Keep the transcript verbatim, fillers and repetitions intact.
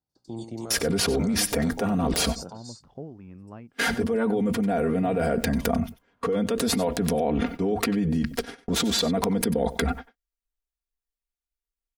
Skade så misstänkte han alltså. Det börjar gå mig på nerverna det här, tänkte han. Skönt att det snart är val, då åker vi dit och sossarna kommer tillbaka.